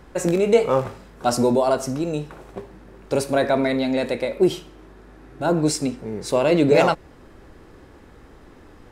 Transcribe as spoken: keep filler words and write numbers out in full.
segini deh. Uh. Pas gue bawa alat segini, terus mereka main yang liatnya kayak, wih, bagus nih, suaranya juga enak.